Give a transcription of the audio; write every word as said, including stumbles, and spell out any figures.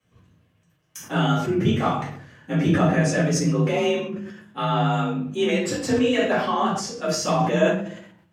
uh, through Peacock. And Peacock has every single game. Um, you know, to, to me, at the heart of soccer,